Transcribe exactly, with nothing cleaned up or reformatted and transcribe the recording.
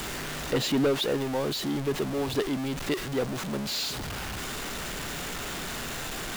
As he loves animals, he invented moves that imitate their movements.